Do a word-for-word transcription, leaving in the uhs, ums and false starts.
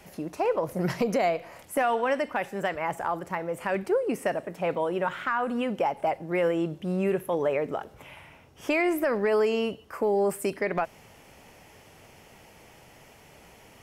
few tables in my day. So one of the questions I'm asked all the time is, how do you set up a table? You know, how do you get that really beautiful layered look? Here's the really cool secret about